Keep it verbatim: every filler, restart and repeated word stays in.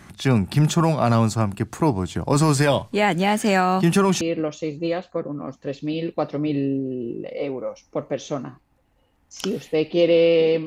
우울증 김초롱 아나운서와 함께 풀어보죠. 어서 오세요. 예, 안녕하세요. 김초롱 씨. Los seis días por unos tres mil, cuatro mil euros por persona. Si usted quiere